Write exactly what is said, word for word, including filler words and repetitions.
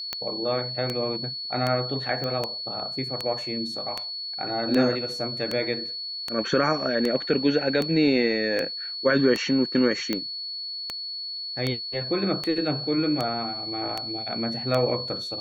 والله حلو أوي ده. أنا طول حياتي بلعب فيفا أربعة وعشرين الصراحة. أنا اللعبة دي انا بستمتع بيها جدا. انا بصراحه يعني اكتر جزء عجبني آه، واحد وعشرين و22. هي كل ما بتقدم كل ما ما ما, ما تحلو أكتر الصراحة.